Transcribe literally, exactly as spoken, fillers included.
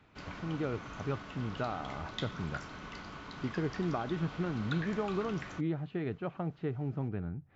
한결 가볍습니다 하셨습니다. 빅터의 침 맞으셨으면 이 주 정도는 주의하셔야겠죠. 항체 형성되는